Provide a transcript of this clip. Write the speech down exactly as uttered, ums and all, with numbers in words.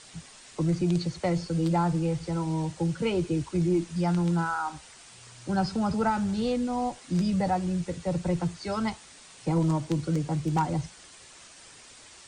come si dice spesso, dei dati che siano concreti e quindi diano una, una sfumatura meno libera all'interpretazione, che è uno appunto dei tanti bias